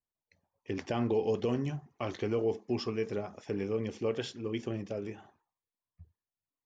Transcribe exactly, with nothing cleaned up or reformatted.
El tango "Otoño", al que luego puso letra Celedonio Flores, lo hizo en Italia.